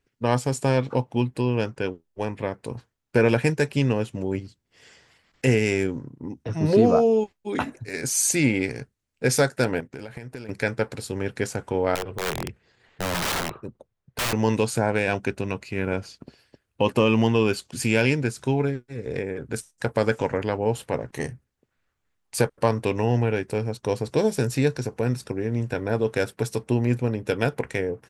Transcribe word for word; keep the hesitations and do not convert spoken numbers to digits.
vas a estar oculto durante un buen rato. Pero la gente aquí no es muy, eh, Efusiva. muy, eh, sí, exactamente. La gente le encanta presumir que sacó algo y todo el mundo sabe, aunque tú no quieras. O todo el mundo, des- si alguien descubre, eh, es capaz de correr la voz para que sepan tu número y todas esas cosas. Cosas sencillas que se pueden descubrir en internet o que has puesto tú mismo en internet porque